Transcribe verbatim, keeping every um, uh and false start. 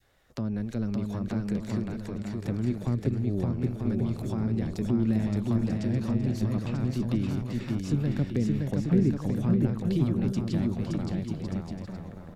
ตอนนั้นกำลังมีความรักเกิดขึ้นแต่มันมีความเป็นห่วงมันมีความอยากจะดูแลความอยากจะให้เขามีสุขภาพที่ดีซึ่งนั่นก็เป็นผลผลิตของความรักที่อยู่ในจิตใจของเรา